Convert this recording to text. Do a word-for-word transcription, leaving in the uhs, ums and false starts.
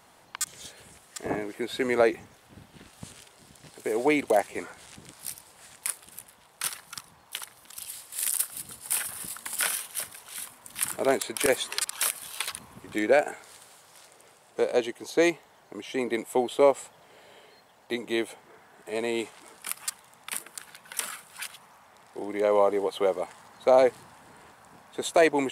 and we can simulate a bit of weed whacking. I don't suggest you do that, but as you can see, the machine didn't force off, didn't give any audio audio whatsoever. So it's a stable machine.